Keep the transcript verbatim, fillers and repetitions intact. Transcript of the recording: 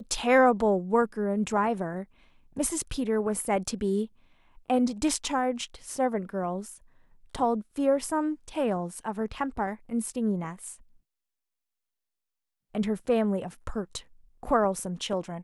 terrible worker and driver Missus Peter was said to be, and discharged servant girls told fearsome tales of her temper and stinginess, and her family of pert, quarrelsome children.